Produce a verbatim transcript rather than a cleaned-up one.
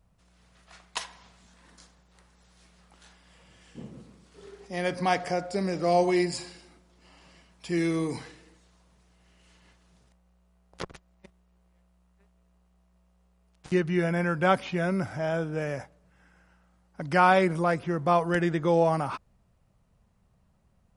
And it's my custom, as always, to give you an introduction as a, a guide, like you're about ready to go on a